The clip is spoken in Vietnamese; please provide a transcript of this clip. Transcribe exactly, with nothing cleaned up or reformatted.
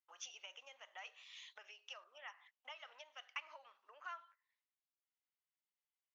của chị về cái nhân vật đấy. Bởi vì kiểu như là đây là một nhân vật anh hùng đúng không?